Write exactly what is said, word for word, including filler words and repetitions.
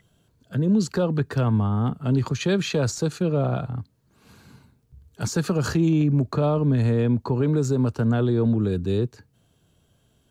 אני מוזכר בכמה, אני חושב שהספר ה... הספר הכי מוכר מהם, קוראים לזה מתנה ליום הולדת.